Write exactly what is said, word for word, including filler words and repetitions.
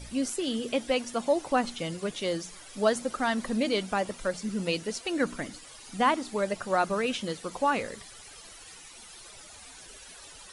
You see, it begs the whole question, which is, was the crime committed by the person who made this fingerprint? That is where the corroboration is required.